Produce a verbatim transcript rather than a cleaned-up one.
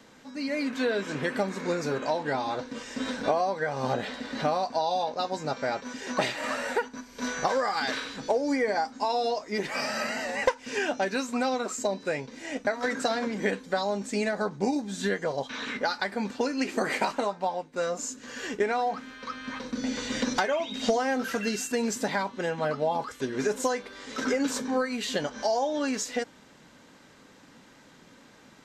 The ages, and here comes the blizzard. Oh god. Oh god. Oh, oh that wasn't that bad. Alright. Oh yeah. Oh, you I just noticed something. Every time you hit Valentina, her boobs jiggle. I, I completely forgot about this. You know, I don't plan for these things to happen in my walkthroughs. It's like inspiration always hits